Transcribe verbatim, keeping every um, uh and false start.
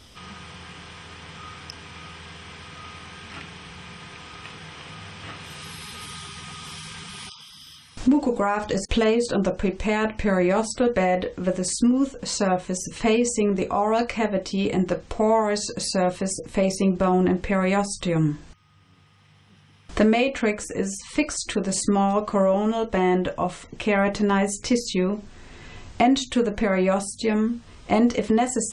Mucograft is placed on the prepared periosteal bed with a smooth surface facing the oral cavity and the porous surface facing bone and periosteum. The matrix is fixed to the small coronal band of keratinized tissue and to the periosteum, and if necessary